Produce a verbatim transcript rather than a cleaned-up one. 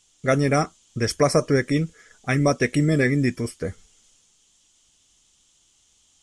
Gainera, desplazatuekin hainbat ekimen egin dituzte.